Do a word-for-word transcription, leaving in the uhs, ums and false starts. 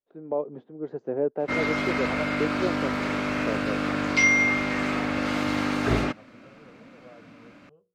Müslüm, Müslüm Gürses Seferi Tayfun'a geçiyor da hemen bekliyorum tabii.